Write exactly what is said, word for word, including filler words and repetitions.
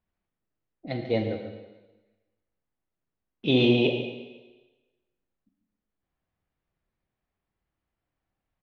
entiendo. Y